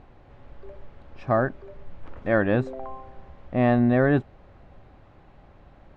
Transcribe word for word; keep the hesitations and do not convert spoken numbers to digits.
chart. There it is. And there it is.